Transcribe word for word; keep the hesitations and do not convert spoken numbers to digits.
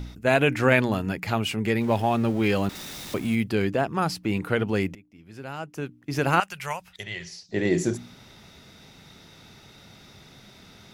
That adrenaline that comes from getting behind the wheel and what you do, that must be incredibly addictive. Is it hard to, is it hard to drop? It is. It is. It's